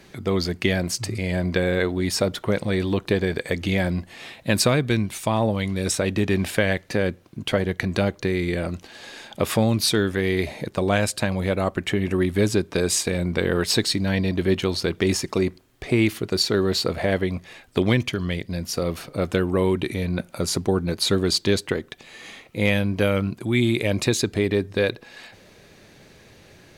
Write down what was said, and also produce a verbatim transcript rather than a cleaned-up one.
those against, and uh, we subsequently looked at it again. And so I've been following this. I did, in fact, uh, try to conduct a um, a phone survey at the last time we had opportunity to revisit this, and there are sixty-nine individuals that basically pay for the service of having the winter maintenance of, of their road in a subordinate service district. And um, we anticipated that